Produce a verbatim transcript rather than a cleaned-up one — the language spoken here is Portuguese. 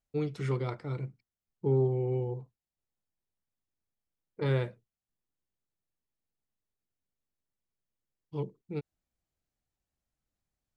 Muito jogar, cara. O... É.